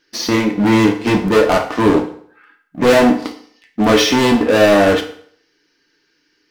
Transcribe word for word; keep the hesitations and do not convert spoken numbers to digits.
see, we give the approve. Then machine uh,